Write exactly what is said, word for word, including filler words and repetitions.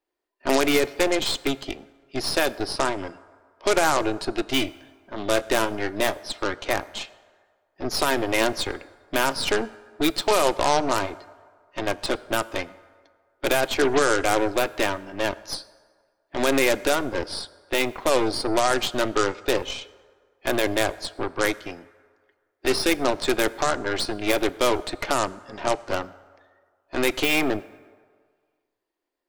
And when he had finished speaking, he said to Simon, "Put out into the deep and let down your nets for a catch." And Simon answered, "Master, we toiled all night and have took nothing, but at your word I will let down the nets." And when they had done this, they enclosed a large number of fish, and their nets were breaking. They signaled to their partners in the other boat to come and help them. And they came and